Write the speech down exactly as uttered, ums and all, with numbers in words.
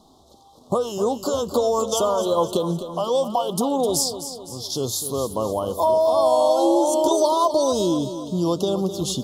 Hey, you can't go in there. Sorry, Oaken. I love my doodles. It's just uh, my wife. Oh, he's globbly. Can you look at him with your sheet?